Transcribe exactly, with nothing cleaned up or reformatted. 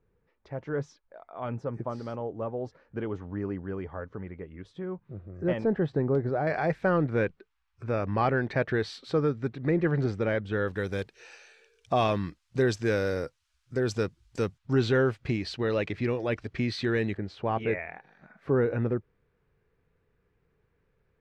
Tetris on some it's, fundamental levels that it was really, really hard for me to get used to. Mm-hmm. That's and, interesting, because I, I found that the modern Tetris, so the, the main differences that I observed are that um, there's the there's the, the reserve piece where, like, if you don't like the piece you're in, you can swap yeah. it for another